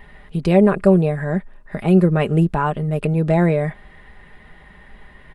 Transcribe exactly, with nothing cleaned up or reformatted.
He dared not go near her. Her anger might leap out and make a new barrier.